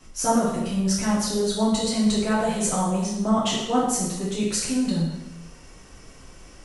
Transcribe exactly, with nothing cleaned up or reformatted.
Some of the king's councillors wanted him to gather his armies and march at once into the duke's kingdom.